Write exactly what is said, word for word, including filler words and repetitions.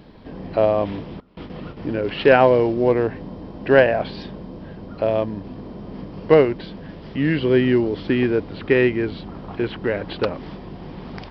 um, you know, shallow water drafts um, boats, usually you will see that the skeg is, is scratched up.